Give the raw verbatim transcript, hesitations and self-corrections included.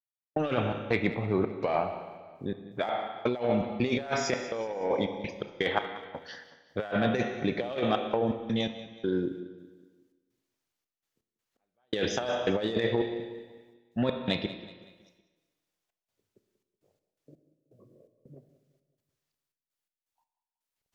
uno de los mejores equipos de Europa. La, la Bundesliga siendo insisto, que es algo realmente complicado y más aún teniendo el Bayern, ¿sabes? El Bayern es un muy buen equipo.